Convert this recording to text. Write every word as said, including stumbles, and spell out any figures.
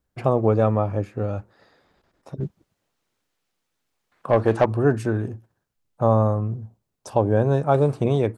上的国家吗？还是它？OK，它不是智利。嗯，草原的阿根廷也